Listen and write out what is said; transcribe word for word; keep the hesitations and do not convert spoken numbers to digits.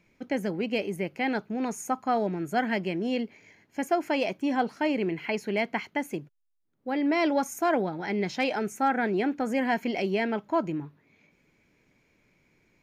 متزوجة إذا كانت منسقة ومنظرها جميل فسوف يأتيها الخير من حيث لا تحتسب، والمال والثروة، وأن شيئا سارا ينتظرها في الأيام القادمة.